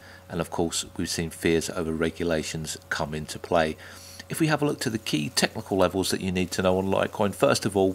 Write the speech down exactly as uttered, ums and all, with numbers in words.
And of course we've seen fears over regulations come into play. If we have a look to the key technical levels that you need to know on Litecoin, first of all,